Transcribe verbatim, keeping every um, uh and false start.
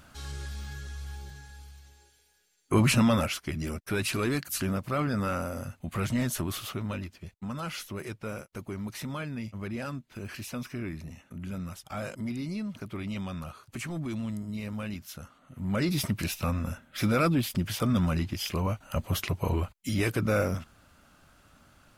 Обычно монашеское дело, когда человек целенаправленно упражняется в высокой молитве. Монашество – это такой максимальный вариант христианской жизни для нас. А мирянин, который не монах, почему бы ему не молиться? Молитесь непрестанно, всегда радуйтесь, непрестанно молитесь, слова апостола Павла. И я когда